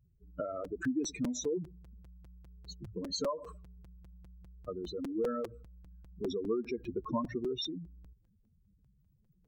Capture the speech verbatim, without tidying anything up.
Uh, the previous council, I speak for myself, others I'm aware of, was allergic to the controversy.